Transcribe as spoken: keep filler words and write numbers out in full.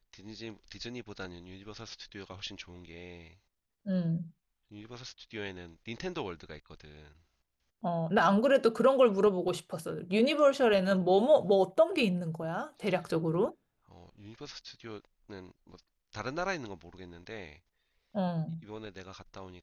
디즈니, 디즈니보다는 유니버설 스튜디오가 훨씬 좋은 게, 음. 유니버설 스튜디오에는 닌텐도 월드가 있거든. 어, 나 안 그래도 그런 걸 물어보고 싶었어. 유니버셜에는 뭐, 뭐, 뭐 어떤 게 있는 거야? 대략적으로? 어, 유니버설 스튜디오는 뭐 다른 나라에 있는 건 모르겠는데 어, 이번에 내가 갔다 오니까